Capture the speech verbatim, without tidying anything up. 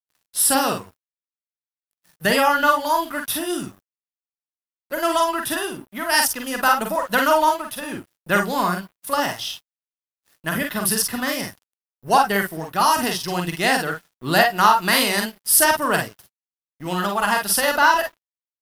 So, they are no longer two. They're no longer two. You're asking me about divorce. They're no longer two. They're one flesh. Now here comes his command. What therefore God has joined together, let not man separate. You want to know what I have to say about it?